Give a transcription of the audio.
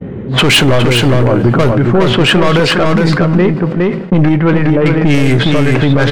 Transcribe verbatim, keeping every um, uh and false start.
social order, social order. Because before social orders come into play, individually like the solitary